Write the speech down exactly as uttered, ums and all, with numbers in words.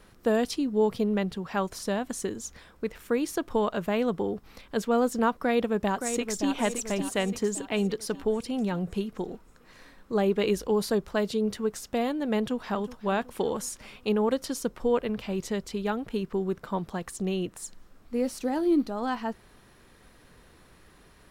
thirty walk-in mental health services with free support available, as well as an upgrade of about sixty headspace centres aimed at supporting young people. Labor is also pledging to expand the mental health workforce in order to support and cater to young people with complex needs. The Australian dollar has